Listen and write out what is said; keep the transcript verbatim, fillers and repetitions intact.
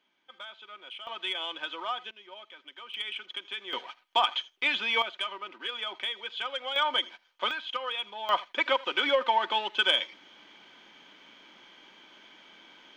Ambassador Neshala Dion has arrived in New York as negotiations continue. But is the U S government really okay with selling Wyoming? For this story and more, pick up the New York Oracle today.